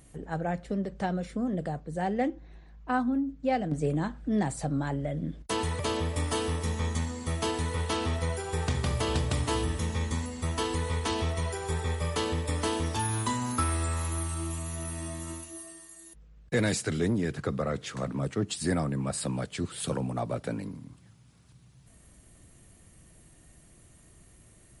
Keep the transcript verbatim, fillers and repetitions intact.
አብራችሁ እንድታመሹ እንጋብዛለን። አሁን የዓለም ዜና እናሰማለን። ጤና ይስጥልኝ የተከበራችሁ አድማጮች፣ ዜናውን የማሰማችሁ ሰሎሞን አባተ ነኝ።